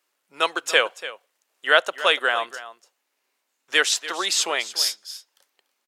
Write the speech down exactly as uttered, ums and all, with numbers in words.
Number two, Number two. You're at the You're playground. At the playground. There's, There's three, three swings. swings.